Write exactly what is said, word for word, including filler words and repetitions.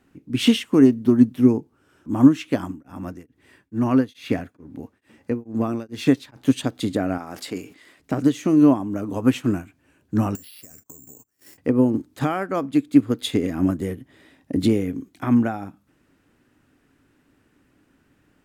বিশেষ করে দরিদ্র মানুষকে আমরা আমাদের নলেজ শেয়ার করব এবং বাংলাদেশের ছাত্রছাত্রী যারা আছে তাদের সঙ্গেও আমরা গবেষণার নলেজ শেয়ার করব এবং থার্ড অবজেক্টিভ হচ্ছে আমাদের যে আমরা